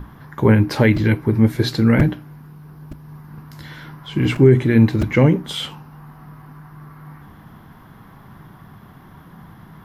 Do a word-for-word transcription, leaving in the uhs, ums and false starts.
go in and tidy it up with Mephiston Red. So just work it into the joints.